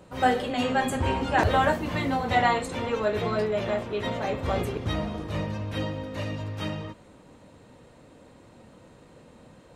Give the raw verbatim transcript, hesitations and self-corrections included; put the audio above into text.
बल्कि नहीं बन सकती क्योंकि lot of people know that I used to play volleyball like I played five consecutive